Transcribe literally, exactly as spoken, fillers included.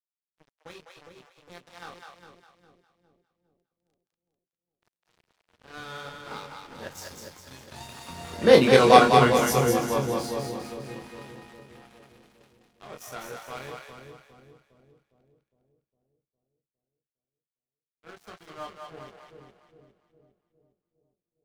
Wait, wait, wait, camp out. Uh, Man, you get a lot of points. Oh, it's satisfying. There's something about